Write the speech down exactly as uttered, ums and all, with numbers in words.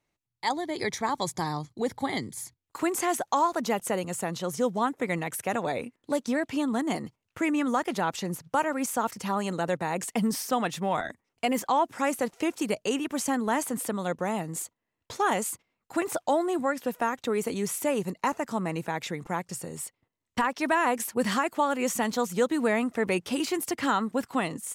Elevate your travel style with Quince. Quince has all the jet-setting essentials you'll want for your next getaway, like European linen, premium luggage options, buttery soft Italian leather bags, and so much more. And is all priced at fifty to eighty percent less than similar brands. Plus, Quince only works with factories that use safe and ethical manufacturing practices. Pack your bags with high-quality essentials you'll be wearing for vacations to come with Quince.